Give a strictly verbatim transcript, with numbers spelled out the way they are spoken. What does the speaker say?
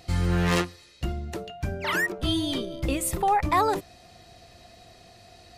E is for elephant.